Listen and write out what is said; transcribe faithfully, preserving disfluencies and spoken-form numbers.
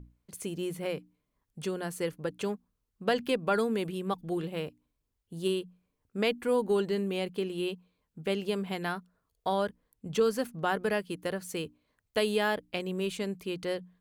Series है जो न सिर्फ बच्चों बल्कि बड़ों में भी मकबूल है। ये मेट्रो गोल्डन मेयर के लिए विलियम हैना और जोसेफ बारबरा की तरफ से तैयार एनिमेशन थिएटर